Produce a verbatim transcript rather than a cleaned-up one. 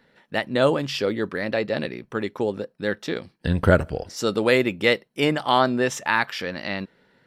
that know and show your brand identity. Pretty cool th- there too. Incredible. So the way to get in on this action and